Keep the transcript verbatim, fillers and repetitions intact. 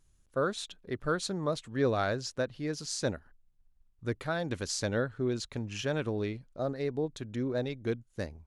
First, a person must realize that he is a sinner, the kind of a sinner who is congenitally unable to do any good thing.